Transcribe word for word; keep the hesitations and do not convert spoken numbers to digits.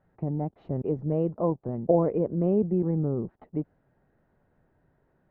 connection is made open or it may be removed.